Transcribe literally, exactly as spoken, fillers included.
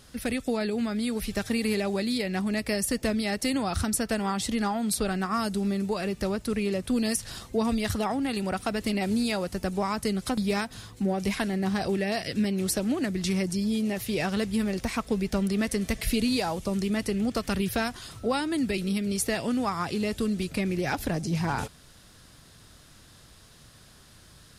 الفريق الأممي وفي تقريره الأولي أن هناك ستمائة وخمسة وعشرين عنصرا عادوا من بؤر التوتر إلى تونس وهم يخضعون لمراقبة أمنية وتتبعات قضائية، موضحا أن هؤلاء من يسمون بالجهاديين في أغلبهم التحقوا بتنظيمات تكفيرية أو تنظيمات متطرفة، ومن بينهم نساء وعائلات بكامل أفرادها.